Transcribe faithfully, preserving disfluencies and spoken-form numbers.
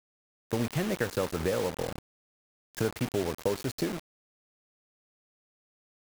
But we can make ourselves available to the people we're closest to